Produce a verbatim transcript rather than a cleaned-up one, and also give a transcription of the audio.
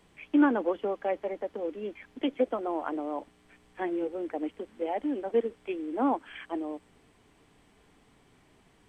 今のご紹介された通り、瀬戸のあの産業文化の一つであるノベルティのあの